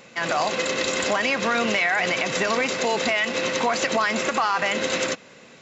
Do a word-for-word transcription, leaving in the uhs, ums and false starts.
handle. Plenty of room there, and the auxiliary spool pin. Of course, it winds the bobbin.